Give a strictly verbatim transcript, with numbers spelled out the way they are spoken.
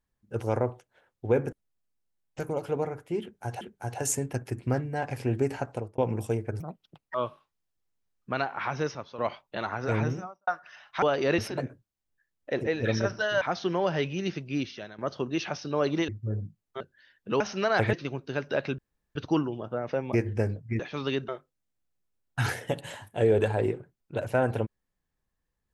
اتغربت وبقيت بتاكل اكل بره كتير، هتح- هتحس ان انت بتتمنى اكل البيت حتى لو طبق ملوخيه كده. اه، ما انا حاسسها بصراحه، يعني حاسس- فاهمني؟ حاسسها مثلا. هو يا ريت ال- فعلا. ال- الاحساس لما ده حاسه ان هو هيجي لي في الجيش، يعني لما ادخل الجيش حاسس ان هو هيجي لي، اللي هو حاسس ان انا حياتي كنت اكلت اكل البيت كله، ما فاهم فاهم جدا جدا. الاحساس ده جدا. ايوه دي حقيقه. لا فعلا انت